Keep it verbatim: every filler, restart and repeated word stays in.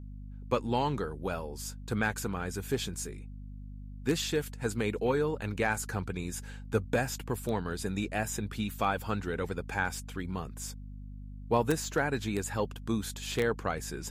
but longer wells to maximize efficiency. This shift has made oil and gas companies the best performers in the S and P five hundred over the past three months. While this strategy has helped boost share prices,